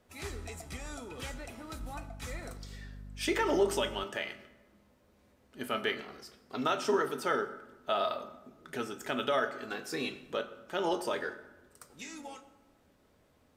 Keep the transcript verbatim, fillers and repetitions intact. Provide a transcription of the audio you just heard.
Goo. It's goo. Yeah, but who would want goo? She kind of looks like Montaigne, if I'm being honest. I'm not sure if it's her, uh, because it's kind of dark in that scene, but kind of looks like her. You want...